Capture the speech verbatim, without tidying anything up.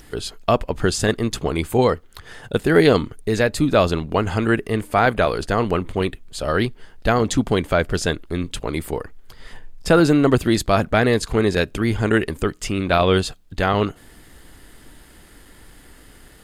up a percent in twenty-four. Ethereum is at two thousand one hundred five dollars, down one point, sorry, down two point five percent in twenty-four. Tether's in the number three spot. Binance Coin is at three hundred thirteen dollars, down